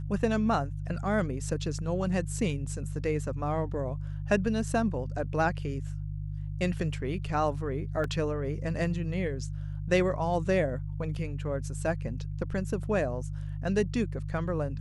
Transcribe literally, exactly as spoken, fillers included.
Within a month, an army such as no one had seen since the days of Marlborough had been assembled at Blackheath. Infantry, cavalry, artillery, and engineers, they were all there when King George the Second, the Prince of Wales, and the Duke of Cumberland